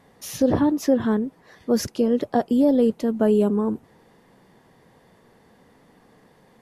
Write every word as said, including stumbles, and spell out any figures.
Sirhan Sirhan was killed a year later by Yamam.